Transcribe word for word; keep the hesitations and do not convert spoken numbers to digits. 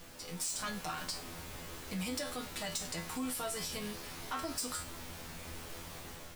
ins Strandbad. Im Hintergrund plätschert der Pool vor sich hin, ab und zu